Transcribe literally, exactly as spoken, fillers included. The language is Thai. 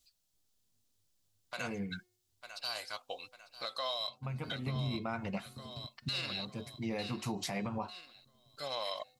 ขเอนาดอใช่ครับผมแล้วก็มันก็เป็นเรื่องแล้วก็ที่ดีมากเลยนะอืมเหมือนเราจะมีอะไรถูกๆใช้บ้างวะก็